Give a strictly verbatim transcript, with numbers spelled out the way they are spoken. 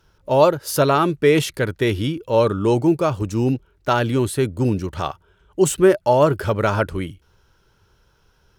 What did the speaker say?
اور سلام پیش کرتے ہی اور لوگوں کا ہجوم تالیوں سے گونج اٹھا، اس میں اور گھبراہٹ ہوئی۔